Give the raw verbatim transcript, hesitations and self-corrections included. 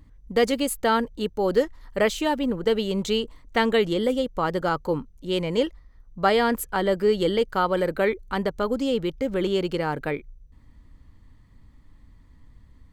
Tajikistan இப்போது ரஷ்யாவின் உதவியின்றி தங்கள் எல்லையைப் பாதுகாக்கும், ஏனெனில் பயாந்ஸ் அலகு எல்லைக் காவலர்கள் அந்தப் பகுதியை விட்டு வெளியேறுகிறார்கள்.